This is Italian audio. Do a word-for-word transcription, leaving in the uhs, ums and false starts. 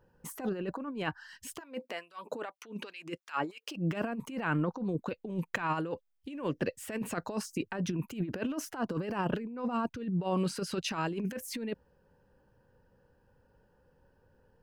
Il Ministero dell'Economia sta mettendo ancora a punto nei dettagli e che garantiranno comunque un calo. Inoltre, senza costi aggiuntivi per lo Stato, verrà rinnovato il bonus sociale in versione